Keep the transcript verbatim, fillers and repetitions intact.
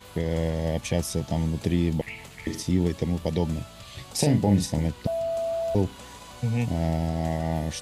общаться там внутри коллектива и тому подобное. Сами помните, там это, угу. а,